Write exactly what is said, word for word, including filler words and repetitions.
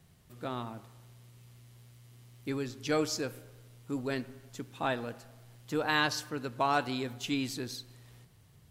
God. It was Joseph who went to Pilate to ask for the body of Jesus.